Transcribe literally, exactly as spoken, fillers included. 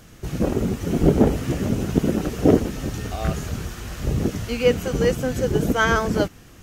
Awesome. You get to listen to the sounds of